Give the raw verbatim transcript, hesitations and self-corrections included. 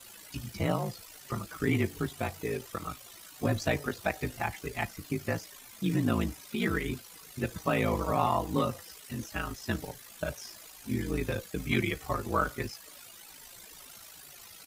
details from a creative perspective, from a website perspective to actually execute this, even though in theory, the play overall looks and sounds simple. That's usually the, the beauty of hard work, is